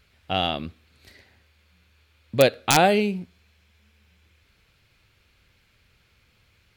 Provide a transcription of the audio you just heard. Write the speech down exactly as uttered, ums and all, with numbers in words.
Um, but I,